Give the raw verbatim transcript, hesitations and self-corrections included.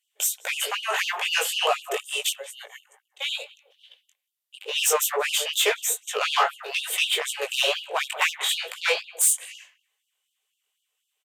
Explain happiness love that each person obtained. It leads those relationships to unlock new features in the game, like action points.